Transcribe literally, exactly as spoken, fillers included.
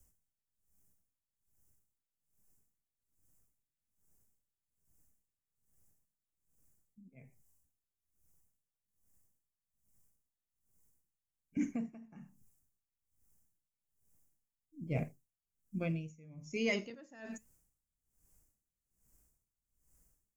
Bien. Ya, buenísimo. Sí, hay que empezar.